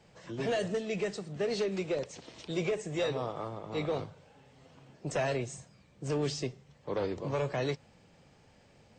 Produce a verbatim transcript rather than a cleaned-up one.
حنا عندنا اللي قاتو في الدارجه اللي قات اللي قات ديالو آه آه ايكون. انت عريس تزوجتي قريب، مبروك عليك.